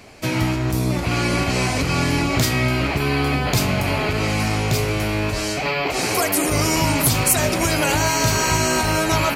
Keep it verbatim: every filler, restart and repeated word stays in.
Break the rules, say the women, I'm a